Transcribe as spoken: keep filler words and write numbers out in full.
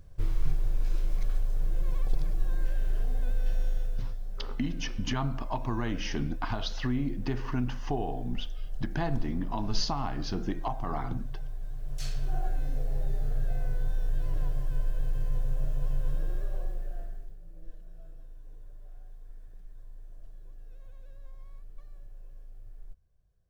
Each jump operation has three different forms, depending on the size of the operand.